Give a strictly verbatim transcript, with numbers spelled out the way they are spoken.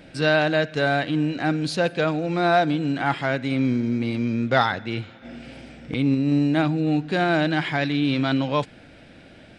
زالتا إن أمسكهما من أحد من بعده إنه كان حليما غفورا.